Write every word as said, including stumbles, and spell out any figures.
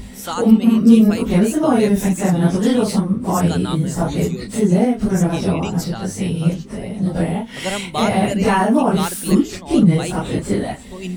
साथ med ही जी five उसका नाम है रीडिंग क्लास। अगर हम बात करें कार कलेक्शन और बाइक